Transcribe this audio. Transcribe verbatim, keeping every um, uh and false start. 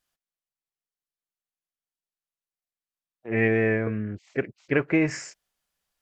Em, cre- creo que es